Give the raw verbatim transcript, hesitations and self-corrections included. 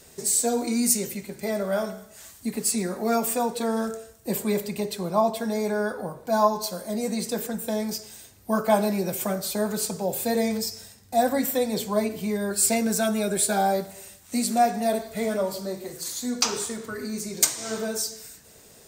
It's so easy. If you can pan around, you can see your oil filter. If we have to get to an alternator or belts or any of these different things, work on any of the front serviceable fittings. Everything is right here, same as on the other side. These magnetic panels make it super, super easy to service.